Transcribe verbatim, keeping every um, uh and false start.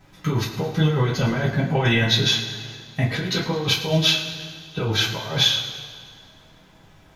Proved popular with American audiences, and critical response, though sparse,